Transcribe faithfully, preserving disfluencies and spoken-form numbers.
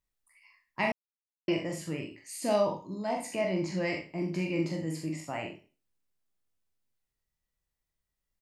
I'm it this week. So let's get into it and dig into this week's fight.